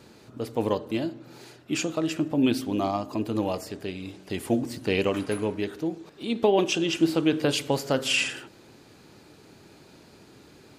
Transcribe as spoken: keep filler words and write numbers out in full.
bezpowrotnie i szukaliśmy pomysłu na kontynuację tej, tej funkcji, tej roli tego obiektu i połączyliśmy sobie też postać